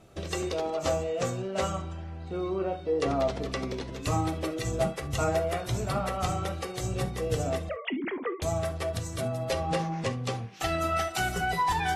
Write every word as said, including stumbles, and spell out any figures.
है अल्लाह सूरत आपकी सुभान अल्लाह है अल्लाह सूरत आपकी